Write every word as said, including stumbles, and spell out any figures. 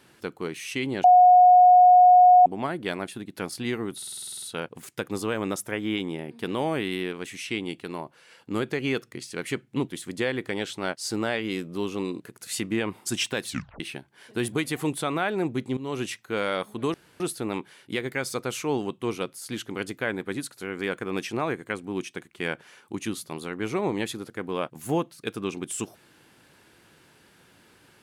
Такое ощущение, бумаги, она все-таки транслируется в так называемое настроение кино и в ощущение кино. Но это редкость. Вообще, ну, то есть в идеале, конечно, сценарий должен как-то в себе сочетать все вещи. То есть быть и функциональным, быть немножечко художественным. Я как раз отошел вот тоже от слишком радикальной позиции, которую я когда начинал, я как раз был очень, так как я учился там за рубежом, у меня всегда такая была, вот это должен быть сухой.